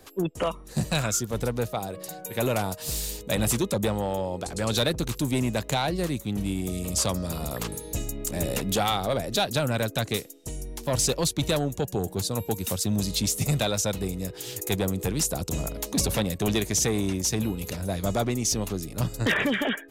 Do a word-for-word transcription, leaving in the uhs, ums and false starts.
tutto. Si potrebbe fare, perché allora beh, innanzitutto abbiamo, beh, abbiamo già detto che tu vieni da Cagliari, quindi insomma eh, già, vabbè, già, già è una realtà che forse ospitiamo un po' poco, e sono pochi forse i musicisti dalla Sardegna che abbiamo intervistato, ma questo fa niente, vuol dire che sei, sei l'unica, dai, va, va benissimo così, no?